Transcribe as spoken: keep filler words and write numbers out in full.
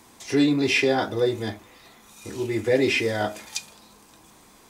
Extremely sharp, believe me. It will be very sharp.